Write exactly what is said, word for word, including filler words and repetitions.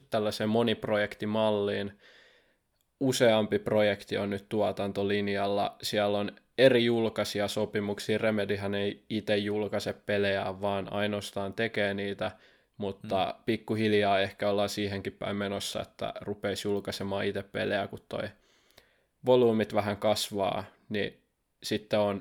tällaiseen moniprojektimalliin. Useampi projekti on nyt tuotantolinjalla. Siellä on eri julkaisijasopimuksia. Remedyhän ei itse julkaise pelejä, vaan ainoastaan tekee niitä, mutta mm. pikkuhiljaa ehkä ollaan siihenkin päin menossa, että rupeisi julkaisemaan itse pelejä, kun toi volyymit vähän kasvaa, niin sitten on